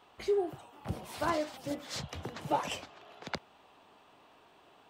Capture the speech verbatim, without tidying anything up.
Fire, fuck.